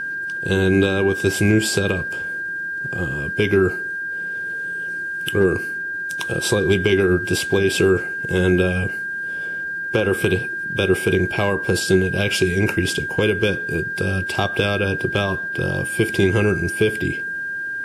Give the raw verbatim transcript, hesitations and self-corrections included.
And uh, with this new setup, uh, bigger or a slightly bigger displacer and uh, better fit, better fitting power piston, it actually increased it quite a bit. It uh, topped out at about uh, fifteen fifty.